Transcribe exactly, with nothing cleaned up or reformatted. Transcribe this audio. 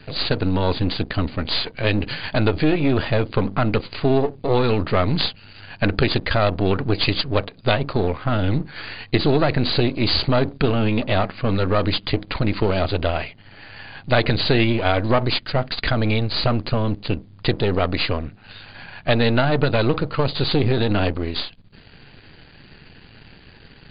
seven miles in circumference, and and the view you have from under four oil drums and a piece of cardboard, which is what they call home, is all they can see is smoke billowing out from the rubbish tip twenty-four hours a day. They can see uh, rubbish trucks coming in sometime to tip their rubbish on. And their neighbour, they look across to see who their neighbour is.